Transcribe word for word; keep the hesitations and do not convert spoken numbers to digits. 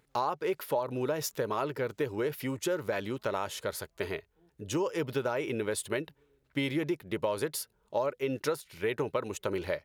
آپ ایک فارمولہ استعمال کرتے ہوئے فیوچر ویلیو تلاش کر سکتے ہیں جو ابتدائی انویسمنٹ، پیریوڈک ڈپازٹس اور انٹرسٹ ریٹوں پر مشتمل ہے۔